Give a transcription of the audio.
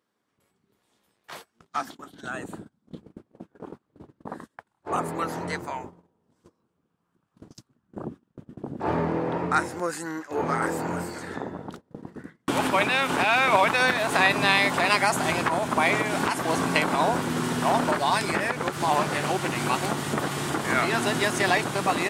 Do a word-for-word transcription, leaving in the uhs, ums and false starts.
Asmussen Live. Asmussen T V. Asmussen, Oberasmussen. So Freunde, äh, heute ist ein äh, kleiner Gast eingetaucht bei Asmussen T V. Ja, Daniel, dürfen wir heute ein Opening machen. Ja. Wir sind jetzt hier leicht präpariert.